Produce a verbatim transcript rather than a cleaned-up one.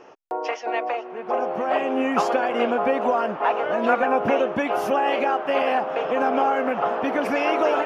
We've got a brand new stadium, a big one, and they're going to put a big flag up there in a moment because the Eagle